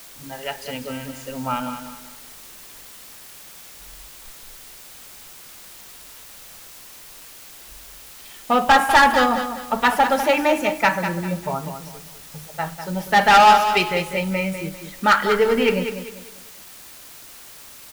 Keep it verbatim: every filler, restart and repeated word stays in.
una relazione con un essere umano. Ho passato, ho passato sei mesi a casa del mio fonico, sono stata ospite sei mesi, ma le devo dire che